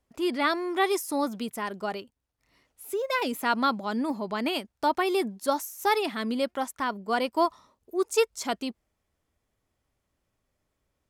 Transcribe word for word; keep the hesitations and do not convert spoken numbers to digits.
ती राम्ररी सोचविचार गरे। सिधा हिसाबमा भन्नु हो भने तपाईँले जसरी हामीले प्रस्ताव गरेको उचित क्षति